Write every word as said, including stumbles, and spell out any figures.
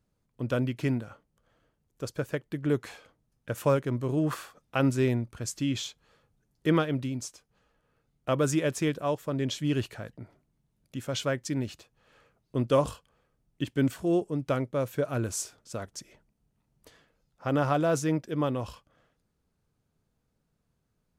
Und dann die Kinder. Das perfekte Glück, Erfolg im Beruf, Ansehen, Prestige, immer im Dienst. Aber sie erzählt auch von den Schwierigkeiten. Die verschweigt sie nicht. Und doch, ich bin froh und dankbar für alles, sagt sie. Hanna Haller singt immer noch.